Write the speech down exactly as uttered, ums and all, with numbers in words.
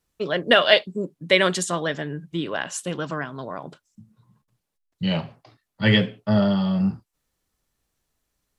England. No, it, they don't just all live in the U S. They live around the world. Yeah. I get, um,